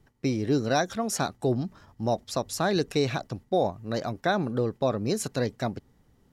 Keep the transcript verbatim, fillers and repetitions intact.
ពីរឿងរ៉ាវក្នុងសហគមន៍មកផ្សព្វផ្សាយលើគេហទំព័រនៃអង្គការមណ្ឌលព័ត៌មានស្ត្រីកម្ពុជា